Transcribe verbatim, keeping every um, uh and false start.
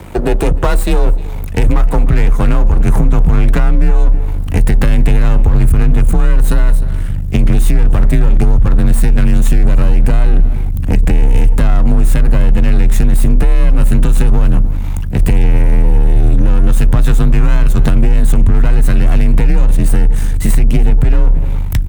de tu espacio es más complejo, ¿no? Porque Juntos por el Cambio este, está integrado por diferentes fuerzas, inclusive el partido al que vos pertenecés, la Unión Cívica Radical, este, está muy cerca de tener elecciones internas, entonces bueno, este, lo, los espacios son diversos también, son plurales al, al interior si se, si se quiere, pero